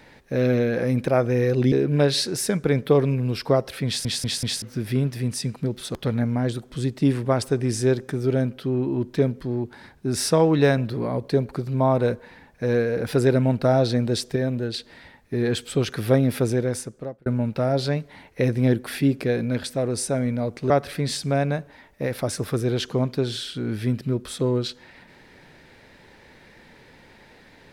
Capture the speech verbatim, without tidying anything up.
a entrada é ali, mas sempre em torno nos quatro fins de vinte, vinte e cinco mil pessoas. O torno é mais do que positivo, basta dizer que durante o, o tempo, só olhando ao tempo que demora uh, a fazer a montagem das tendas, uh, as pessoas que vêm fazer essa própria montagem, é dinheiro que fica na restauração e na hotelaria. Quatro fins de semana, é fácil fazer as contas, vinte mil pessoas.